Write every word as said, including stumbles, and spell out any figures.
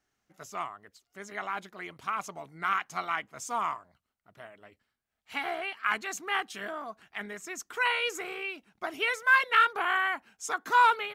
The song. It's physiologically impossible not to like the song, apparently. Hey, I just met you, and this is crazy, but here's my number, so call me